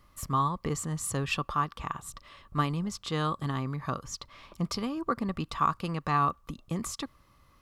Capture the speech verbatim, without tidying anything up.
Small Business Social Podcast. My name is Jill and I am your host. And today we're going to be talking about the Instagram